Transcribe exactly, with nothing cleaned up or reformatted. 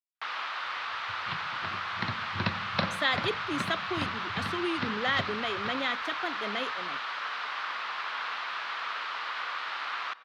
sa ƴetti sappo e ɗiɗi a sowi ɗum laaɓi nayi maña capanɗe nayi e nayi